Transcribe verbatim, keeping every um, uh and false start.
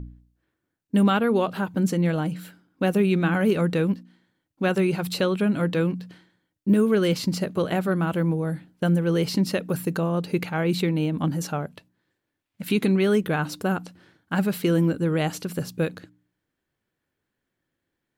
No matter what happens in your life, whether you marry or don't, whether you have children or don't, no relationship will ever matter more than the relationship with the God who carries your name on his heart. If you can really grasp that, I have a feeling that the rest of this book